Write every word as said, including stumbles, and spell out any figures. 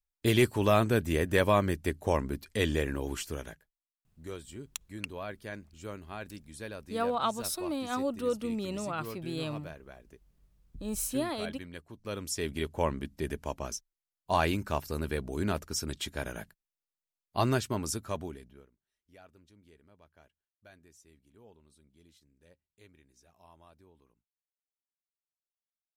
Eli kulağında diye devam etti Cornbutt ellerini ovuşturarak. Gözcü, gün doğarken John Hardy güzel adıyla bizzat bahsettiğiniz bir gördüğünü haber verdi. Tüm kalbimle kutlarım sevgili Cornbutt dedi papaz, ayin kaftanı ve boyun atkısını çıkararak. Anlaşmamızı kabul ediyorum. Yardımcım yerime bakar. Ben de sevgili oğlunuzun gelişinde emrinize amade olurum.